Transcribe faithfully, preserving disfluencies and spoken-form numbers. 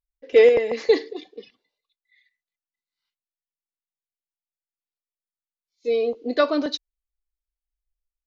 Que sim. Então quando